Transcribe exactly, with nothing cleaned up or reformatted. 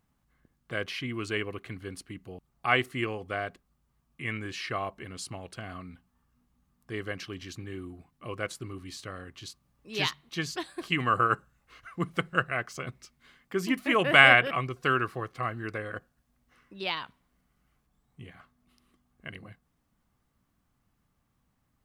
that she was able to convince people. I feel that in this shop in a small town, they eventually just knew, oh, that's the movie star. Just, yeah. just, just humor her with her accent. Because you'd feel bad on the third or fourth time you're there. Yeah. Yeah. Anyway.